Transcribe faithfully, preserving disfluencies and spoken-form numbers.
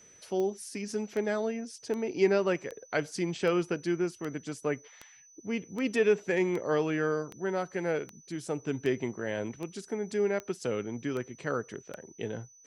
full season finales to me. You know, like I've seen shows that do this where they're just like, we we did a thing earlier, we're not gonna do something big and grand, we're just gonna do an episode and do like a character thing, you know.